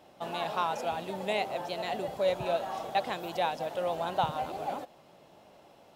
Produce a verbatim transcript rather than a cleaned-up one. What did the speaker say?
နဲ့ဟာဆိုတာလူနဲ့အပြင်နဲ့အလူခွဲပြီးတော့လက်ခံပေးကြဆိုတော့တော်တော်ဝမ်းသာရတာပေါ့နော်